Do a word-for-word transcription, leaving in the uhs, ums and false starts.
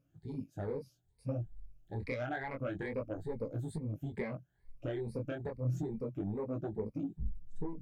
Sí, ¿sabes? Sí. El que gana, gana con el treinta por ciento. Eso significa que hay un setenta por ciento que no vota por ti. ¿Sí?